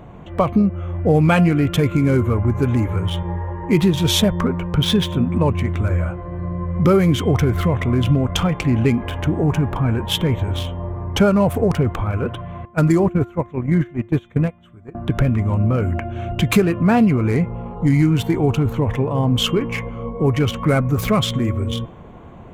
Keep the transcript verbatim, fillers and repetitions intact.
button or manually taking over with the levers. It is a separate, persistent logic layer. Boeing's autothrottle is more tightly linked to autopilot status. Turn off autopilot, and the autothrottle usually disconnects with it depending on mode. To kill it manually, you use the autothrottle arm switch or just grab the thrust levers.